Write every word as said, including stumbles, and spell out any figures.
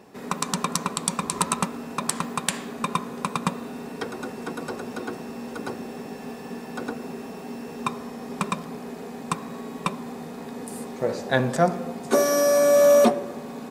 Press enter.